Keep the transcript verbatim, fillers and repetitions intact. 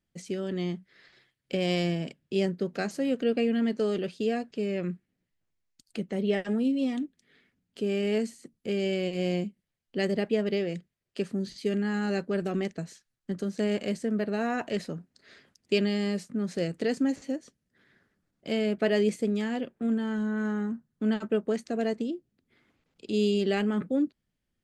sesiones. Eh, y en tu caso yo creo que hay una metodología que, que estaría muy bien, que es eh, la terapia breve, que funciona de acuerdo a metas. Entonces es en verdad eso. Tienes, no sé, tres meses eh, para diseñar una, una propuesta para ti y la arman juntos